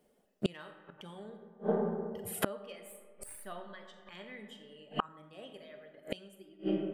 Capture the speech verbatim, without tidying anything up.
You know, don't focus so much energy on the negative or the things that you